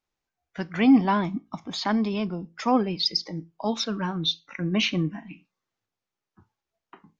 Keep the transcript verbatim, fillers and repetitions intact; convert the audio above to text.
The Green Line of the San Diego Trolley system also runs through Mission Valley.